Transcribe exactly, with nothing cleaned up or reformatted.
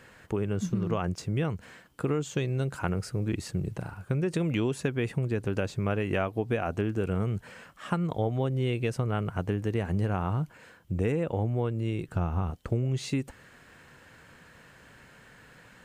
보이는 순으로 음. 안 치면 그럴 수 있는 가능성도 있습니다. 그런데 지금 요셉의 형제들, 다시 말해 야곱의 아들들은 한 어머니에게서 난 아들들이 아니라 네 어머니가 동시